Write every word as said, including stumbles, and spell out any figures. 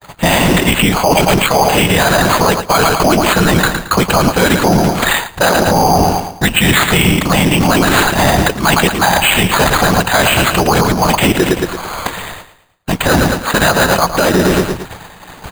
And if you hold your control here and select both points and then click on vertical, that will reduce the landing limits and make it match the exact same locations to where we want to keep it. Okay, so now that's updated.